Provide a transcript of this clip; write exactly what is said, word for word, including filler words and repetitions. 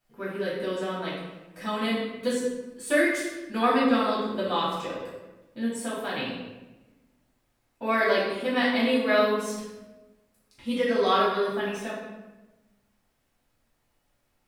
Where he, like, goes on, like, Conan. Just search Norm Macdonald the moth joke. And it's so funny. Or, like, him at any roast. He did a lot of really funny stuff.